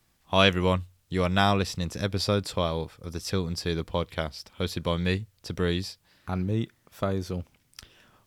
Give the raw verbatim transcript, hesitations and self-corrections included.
Hi everyone, you are now listening to episode twelve of the Tilton two the podcast, hosted by me, Tabriz. And me, Faisal.